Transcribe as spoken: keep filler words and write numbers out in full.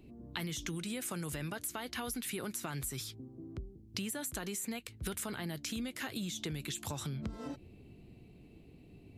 Eine Studie von November zweitausendvierundzwanzig. Dieser Study Snack wird von einer Thieme K I-Stimme gesprochen.